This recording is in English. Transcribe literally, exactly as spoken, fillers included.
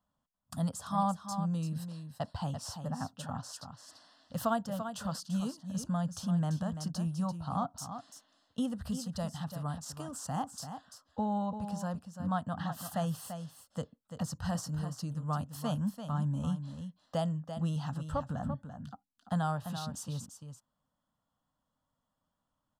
And it's hard, and it's hard to, move to move at pace, at pace without, without trust. trust. If I don't, if I trust, don't trust you as my as team, my member, team member to do your to do part, part, either because either you don't have, don't the, right have the right skill set, or, or because I because might not have not faith, have faith that, that as a person you'll do the right thing by me, by me then, then we have we a problem, have a problem. And our efficiency, and our efficiency is... is